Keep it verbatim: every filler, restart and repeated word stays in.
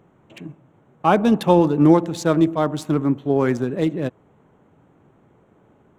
I've been told that north of seventy-five percent of employees at